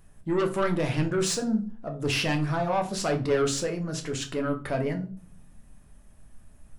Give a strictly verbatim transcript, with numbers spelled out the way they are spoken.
You're referring to Henderson of the Shanghai office? I dare say Mister Skinner cut in.